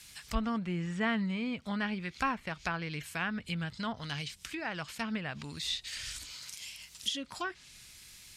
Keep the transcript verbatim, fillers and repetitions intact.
Pendant des années, on n'arrivait pas à faire parler les femmes et maintenant, on n'arrive plus à leur fermer la bouche. Je crois